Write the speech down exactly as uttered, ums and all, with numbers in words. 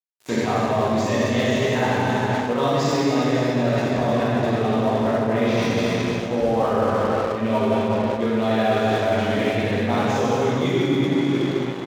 the couple who said, yes, it happened. But obviously, like, you know, you probably have to do a lot more preparation for, you know, your night out and you're making your plan. So for you,